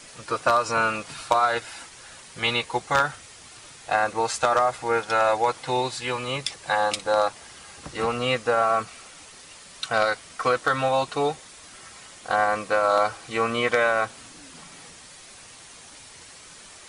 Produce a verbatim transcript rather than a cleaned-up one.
two thousand five Mini Cooper, and we'll start off with uh, what tools you'll need. And uh, you'll need uh, a clip removal tool, and uh, you'll need a